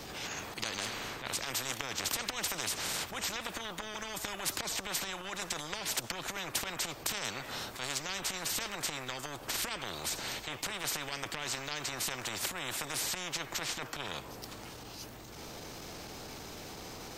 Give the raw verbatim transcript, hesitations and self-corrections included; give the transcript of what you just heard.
You don't know. That was Anthony Burgess. Ten points for this. Which Liverpool-born author was posthumously awarded the Lost Booker in twenty ten for his nineteen seventeen novel Troubles? He previously won the prize in nineteen seventy-three for The Siege of Krishnapur.